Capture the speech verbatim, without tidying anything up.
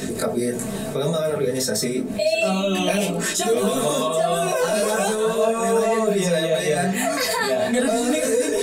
Kapit. Pengembangan organisasi. Eh. Oh.